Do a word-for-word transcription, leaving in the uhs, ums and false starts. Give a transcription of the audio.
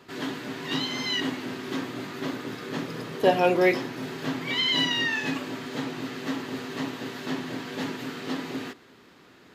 Is that hungry?